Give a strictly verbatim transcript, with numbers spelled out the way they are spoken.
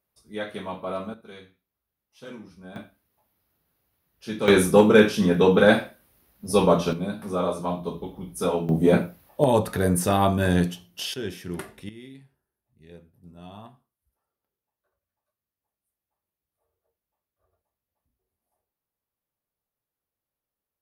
jakie ma parametry przeróżne. Czy to jest dobre, czy niedobre? Zobaczymy. Zaraz Wam to pokrótce omówię. Odkręcamy trzy śrubki. Jedna.